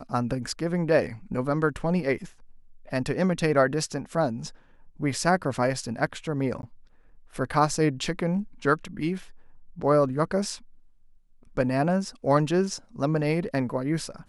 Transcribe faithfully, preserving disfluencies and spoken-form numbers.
on Thanksgiving Day, November twenty-eighth, and to imitate our distant friends, we sacrificed an extra meal. Fricasseed chicken, jerked beef, boiled yuccas, bananas, oranges, lemonade, and guayusa.